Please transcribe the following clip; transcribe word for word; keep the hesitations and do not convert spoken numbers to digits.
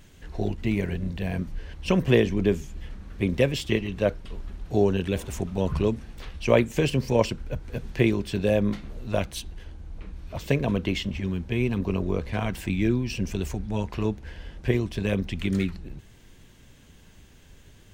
whole deer, and um, some players would have been devastated that Owen had left the football club. So I first and foremost appeal to them that I think I'm a decent human being, I'm going to work hard for yous and for the football club. Appeal to them to give me